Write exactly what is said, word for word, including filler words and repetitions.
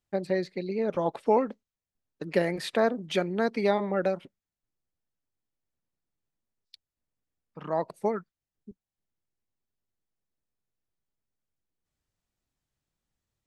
है इसके लिए, रॉकफोर्ड, गैंगस्टर, जन्नत या मर्डर। रॉकफोर्ड।